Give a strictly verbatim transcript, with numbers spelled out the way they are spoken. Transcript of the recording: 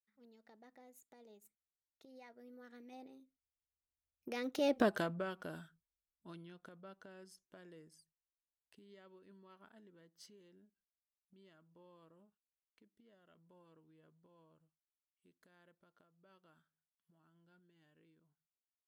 onyo Kabakas Palace kiyabo i mwaka mene? Gang Cape pa Kabaka onyo Kabakas Palace kiyabo i mwaka alip acel mia aboro ki pyera aboro wiye aboro i kare pa Kabaka Mwanga me aryo.